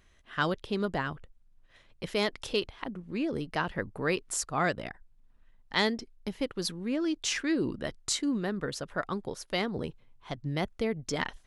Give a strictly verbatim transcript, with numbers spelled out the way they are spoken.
how it came about, if Aunt Kate had really got her great scar there, and if it was really true that two members of her uncle's family had met their death